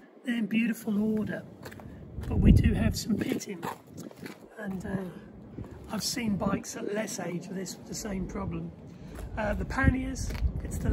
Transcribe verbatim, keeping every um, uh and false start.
They're in beautiful order, but we do have some pitting, and uh, I've seen bikes at less age with this with the same problem. Uh, the panniers, it's the